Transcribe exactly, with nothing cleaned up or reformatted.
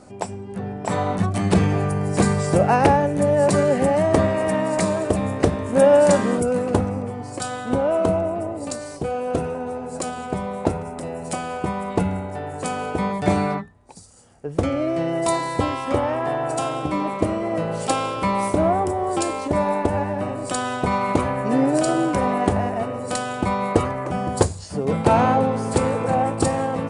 So I never had the blues, no sir. This is how you ditch someone that drives you mad. So I will sit right down